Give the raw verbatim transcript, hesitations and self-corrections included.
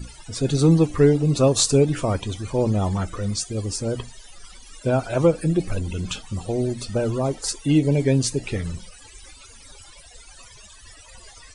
The citizens have proved themselves sturdy fighters before now, my prince, the other said. They are ever independent, and hold to their rights even against the king.